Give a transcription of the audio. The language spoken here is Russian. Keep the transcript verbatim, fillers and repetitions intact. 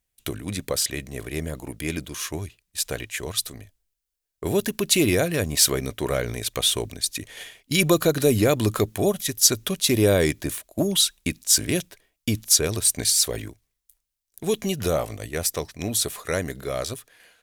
то люди последнее время огрубели душой и стали черствыми. Вот и потеряли они свои натуральные способности, ибо когда яблоко портится, то теряет и вкус, и цвет, и целостность свою. Вот недавно я столкнулся в храме газов